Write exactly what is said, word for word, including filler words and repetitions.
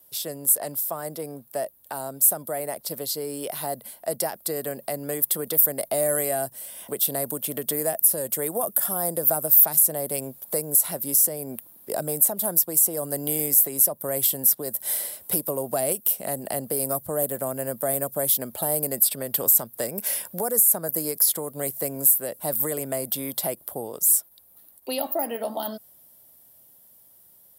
and finding that um, some brain activity had adapted and, and moved to a different area which enabled you to do that surgery. What kind of other fascinating things have you seen? I mean, sometimes we see on the news these operations with people awake and, and being operated on in a brain operation and playing an instrument or something. What are some of the extraordinary things that have really made you take pause? We operated on one